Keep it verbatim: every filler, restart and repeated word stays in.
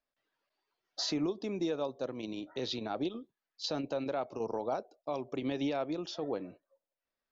Si l'últim dia del termini és inhàbil, s'entendrà prorrogat el primer dia hàbil següent.